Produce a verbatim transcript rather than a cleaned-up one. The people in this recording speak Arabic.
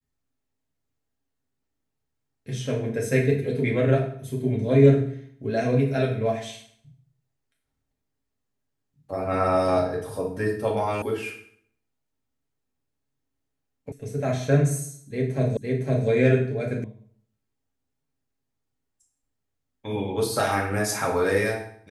اشرب وانت ساكت، لقيته بيبرق وصوته متغير، والقهوه جه اتقلب الوحش. فانا اتخضيت طبعا وش. بصيت على الشمس لقيتها لقيتها اتغيرت وقت. وببص على الناس حواليا